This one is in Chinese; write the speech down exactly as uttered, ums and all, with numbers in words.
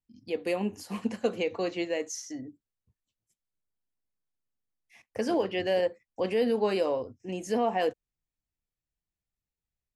也不用说特别过去再吃。可是我觉得，我觉得如果有你之后还有